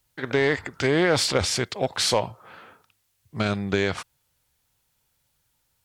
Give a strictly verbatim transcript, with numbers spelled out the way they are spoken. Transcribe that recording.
Det, det är stressigt också. Men det är